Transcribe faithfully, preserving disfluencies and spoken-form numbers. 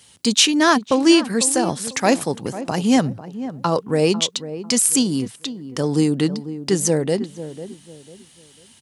Did she not believe herself trifled with by him, outraged, deceived, deluded, deserted?